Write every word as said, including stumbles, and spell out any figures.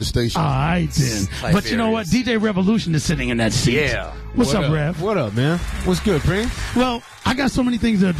the station. All right, then. Like but you know what? D J Revolution is sitting in that seat. Yeah. What's what up, up, Rev? What up, man? What's good, Prince? Well, I got so many things to